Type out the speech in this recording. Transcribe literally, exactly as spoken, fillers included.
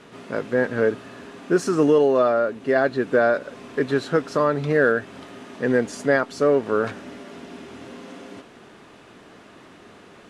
that vent hood. This is a little uh, gadget that it just hooks on here and then snaps over.